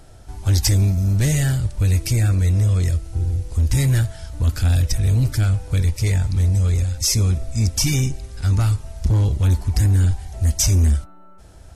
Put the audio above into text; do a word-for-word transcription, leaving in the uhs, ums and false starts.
Walitembea kuelekea maeneo ya kontena, wakateremka kuelekea maeneo ya C O E T ambapo walikutana na Tina.